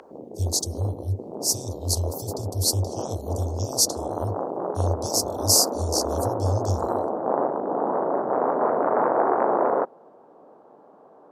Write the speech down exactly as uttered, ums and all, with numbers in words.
Thanks to her, sales are fifty percent higher than last year, and business has never been better.